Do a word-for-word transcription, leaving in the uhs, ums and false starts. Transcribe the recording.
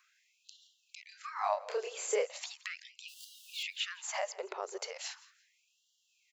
Overall, police said feedback on the restrictions has been positive.